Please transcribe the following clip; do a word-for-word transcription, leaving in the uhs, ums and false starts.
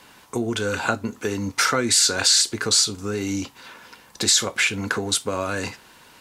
order hadn't been processed because of the disruption caused by